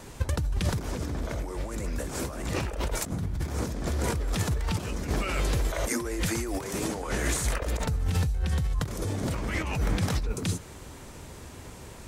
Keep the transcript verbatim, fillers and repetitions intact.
We're winning this fight. U A V awaiting orders.